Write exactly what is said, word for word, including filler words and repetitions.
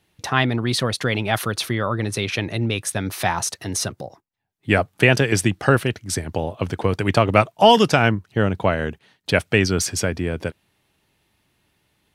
time and resource draining efforts for your organization and makes them fast and simple. Yep. Vanta is the perfect example of the quote that we talk about all the time here on Acquired. Jeff Bezos, his idea that